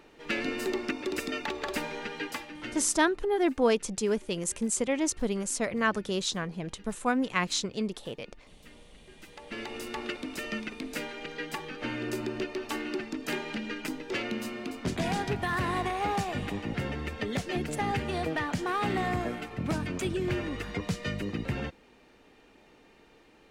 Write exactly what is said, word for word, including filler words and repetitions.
To stump another boy to do a thing is considered as putting a certain obligation on him to perform the action indicated.